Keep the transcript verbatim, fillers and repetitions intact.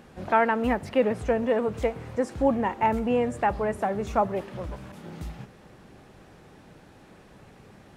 কারণ আমি আজকে রেস্টুরেন্টে হচ্ছে জাস্ট ফুড না, অ্যাম্বিয়েন্স তারপরে সার্ভিস সব রেট করবো।